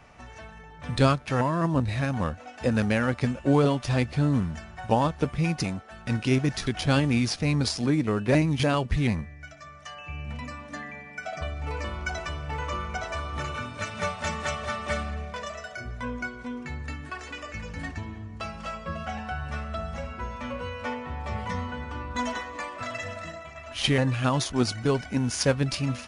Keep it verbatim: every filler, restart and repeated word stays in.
Doctor Armand Hammer, an American oil tycoon, bought the painting and gave it to Chinese famous leader Deng Xiaoping. Shen House was built in seventeen